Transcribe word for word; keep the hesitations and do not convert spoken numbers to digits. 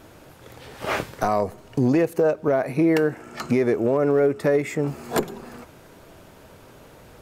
I'll lift up right here, give it one rotation.